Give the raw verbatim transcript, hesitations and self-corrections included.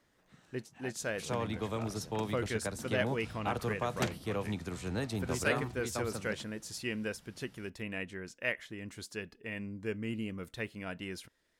Czołoligowemu zespołowi koszykarskiemu. Artur Patyk, kierownik drużyny. Dzień dobry. Witam serdecznie. Let's assume this particular teenager is actually interested in the medium of taking ideas.